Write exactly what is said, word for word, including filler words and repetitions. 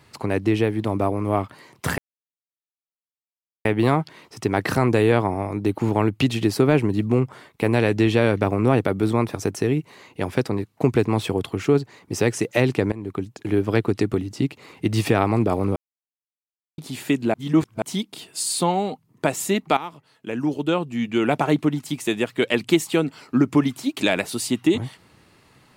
ce qu'on a déjà vu dans Baron Noir très très bien. C'était ma crainte d'ailleurs en découvrant le pitch des Sauvages. Je me dis bon, Canal a déjà Baron Noir, il n'y a pas besoin de faire cette série. Et en fait, on est complètement sur autre chose. Mais c'est vrai que c'est elle qui amène le, le vrai côté politique et différemment de Baron Noir. Qui fait de la diplomatique sans passer par la lourdeur du, de l'appareil politique. C'est-à-dire qu'elle questionne le politique, la, la société. Ouais.